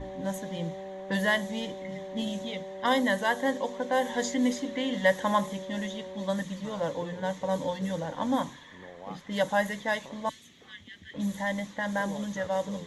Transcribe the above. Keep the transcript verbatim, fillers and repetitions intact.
nasıl diyeyim, özel bir bilgi. Aynen, zaten o kadar haşır neşir değiller. Tamam, teknolojiyi kullanabiliyorlar, oyunlar falan oynuyorlar ama işte yapay zekayı kullan, internetten ben bunun cevabını